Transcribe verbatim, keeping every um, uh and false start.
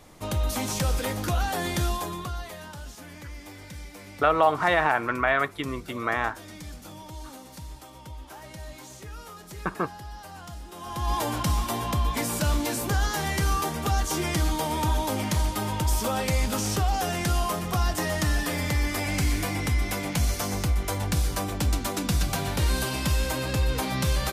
แล้วลองให้อาหารมันไหมมันกินจริงๆไหมอ่ะ